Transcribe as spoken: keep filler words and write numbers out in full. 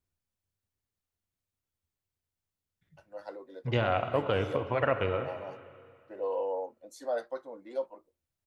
No es algo que le tomó Ya, ok, veinte días, fue, fue rápido, ¿eh? nada más. Pero encima después tuve un lío porque